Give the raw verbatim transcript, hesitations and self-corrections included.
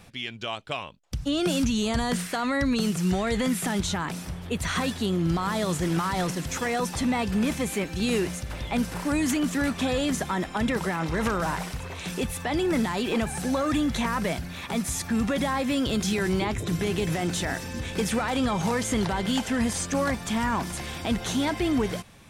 champion dot com. In Indiana, summer means more than sunshine. It's hiking miles and miles of trails to magnificent views and cruising through caves on underground river rides. It's spending the night in a floating cabin and scuba diving into your next big adventure. It's riding a horse and buggy through historic towns and camping with